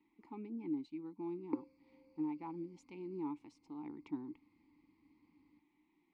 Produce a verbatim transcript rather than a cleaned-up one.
coming in as you were going out, and I got him to stay in the office till I returned.